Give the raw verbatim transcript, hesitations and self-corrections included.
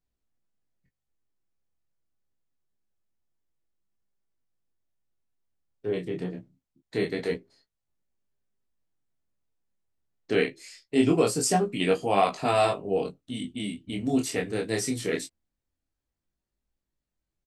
对对对对对对对对，你如果是相比的话，他我以以以目前的那薪水